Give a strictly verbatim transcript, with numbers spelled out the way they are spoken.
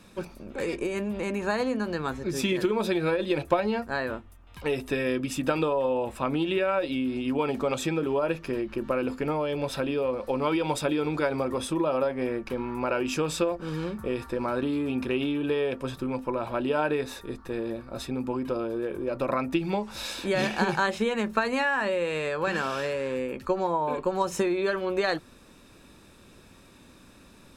¿En, ¿En Israel y en dónde más estuviste? Sí, estuvimos en Israel y en España. Ahí va. Este, visitando familia y, y bueno, y conociendo lugares que, que para los que no hemos salido o no habíamos salido nunca del Mercosur, la verdad que, que maravilloso. Uh-huh. Este, Madrid, increíble. Después estuvimos por las Baleares, este, haciendo un poquito de, de, de atorrantismo. Y a, a, allí en España, eh, bueno, eh, ¿cómo, ¿cómo se vivió el Mundial?